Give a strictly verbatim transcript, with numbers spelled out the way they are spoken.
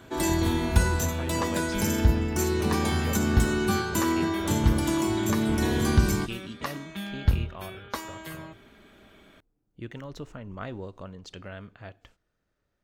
You can also find my work on Instagram at